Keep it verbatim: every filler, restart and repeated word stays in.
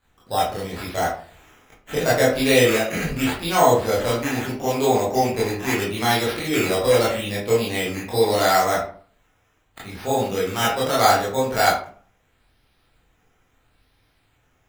quattro mesi fa. Questa cattiveria di Spinoza, Salvini sul condono, Conte leggeva, Di Maio scriveva, poi alla fine Toninelli colorava il fondo e il Marco Travaglio contratto.